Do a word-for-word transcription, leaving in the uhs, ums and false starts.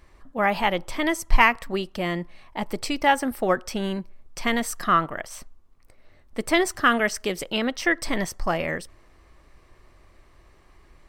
where I had a tennis-packed weekend at the two thousand fourteen Tennis Congress. The Tennis Congress gives amateur tennis players